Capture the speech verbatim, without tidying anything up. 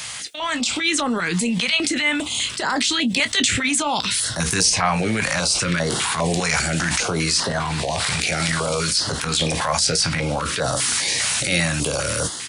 Fallen trees on roads and getting to them to actually get the trees off. At this time, we would estimate probably one hundred trees down blocking county roads, but those are in the process of being worked up. And uh,